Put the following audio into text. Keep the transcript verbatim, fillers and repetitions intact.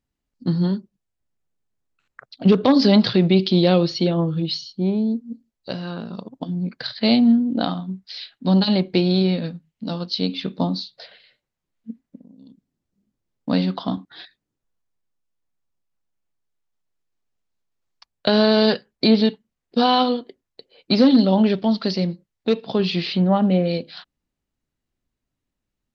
Mhm. Je pense à une tribu qu'il y a aussi en Russie, euh, en Ukraine, dans, bon, dans les pays euh, nordiques, je pense. Oui, je crois. Euh, ils parlent, ils ont une langue, je pense que c'est un peu proche du finnois, mais